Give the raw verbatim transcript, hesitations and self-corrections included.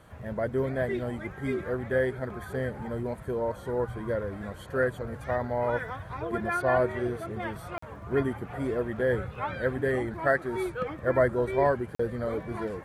And by doing that, you know, you compete every day, one hundred percent. You know, you won't feel all sore, so you got to, you know, stretch on your time off, get massages, and just really compete every day. Every day in practice, everybody goes hard because, you know, there's a